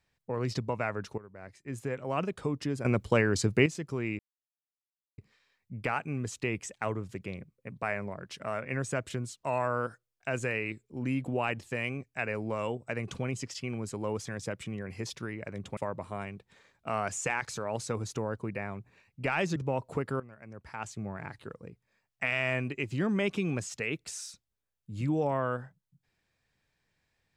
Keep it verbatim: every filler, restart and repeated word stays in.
or at least above average quarterbacks, is that a lot of the coaches and the players have basically gotten mistakes out of the game by and large. Uh, interceptions are, as a league-wide thing, at a low. I think twenty sixteen was the lowest interception year in history. I think twenty far behind. Uh, sacks are also historically down. Guys are the ball quicker and they're, and they're passing more accurately. And if you're making mistakes, you are